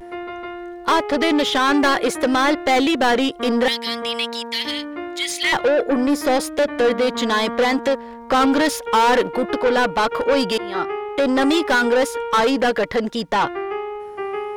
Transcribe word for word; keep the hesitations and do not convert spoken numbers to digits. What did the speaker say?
हत्थ दे निशान दा इस्तेमाल पहली बारी इंदिरा गांधी ने कीता है जिसलै ओह उन्नीस सौ सतहत्तर दे चुनाएं परैंत कांग्रेस आर गुट कोला बक्ख होई गेइयां ते नमीं कांग्रेस आई दा गठन कीता।